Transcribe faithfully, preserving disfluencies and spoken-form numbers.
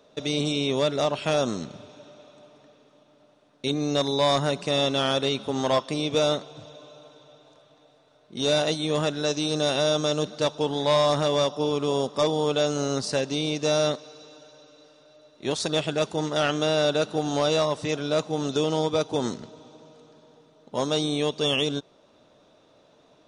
به والأرحام إن الله كان عليكم رقيبا يا أيها الذين آمنوا اتقوا الله وقولوا قولا سديدا يصلح لكم أعمالكم ويغفر لكم ذنوبكم ومن يطع